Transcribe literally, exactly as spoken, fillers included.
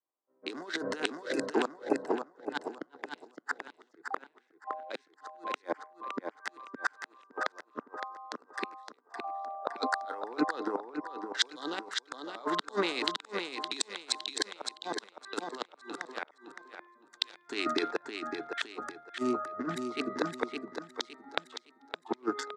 И может даже король подоль, подоль, она, она умеет, умеет, ты беда, ты беда, ты беда, всегда, всегда, всегда.